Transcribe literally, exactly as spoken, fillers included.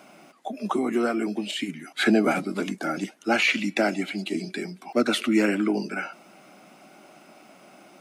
Comunque voglio darle un consiglio. Se ne vada dall'Italia. Lasci l'Italia finché è in tempo. Vada a studiare a Londra.